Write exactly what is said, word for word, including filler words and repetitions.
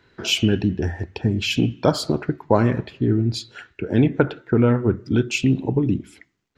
Such meditation does not require adherence to any particular religion or belief.